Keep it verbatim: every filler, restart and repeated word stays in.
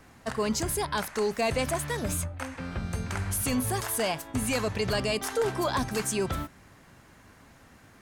Закончился, а втулка опять осталась. Сенсация! Зева предлагает втулку Aquatube.